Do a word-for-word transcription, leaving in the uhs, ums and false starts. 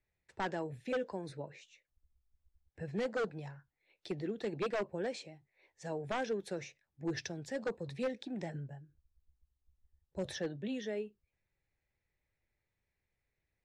wpadał w wielką złość. Pewnego dnia, kiedy Lutek biegał po lesie, zauważył coś błyszczącego pod wielkim dębem. Podszedł bliżej